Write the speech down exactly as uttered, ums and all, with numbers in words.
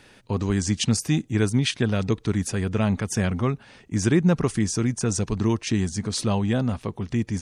O dvojezičnosti je razmišljala doktorica Jadranka Cergol, izredna profesorica za področje jezikoslovja na Fakulteti